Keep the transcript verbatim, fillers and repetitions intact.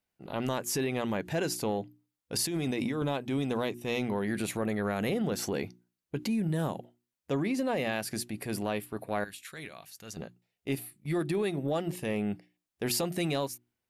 I'm not sitting on my pedestal, assuming that you're not doing the right thing or you're just running around aimlessly. But do you know? The reason I ask is because life requires trade-offs, doesn't it? If you're doing one thing, there's something else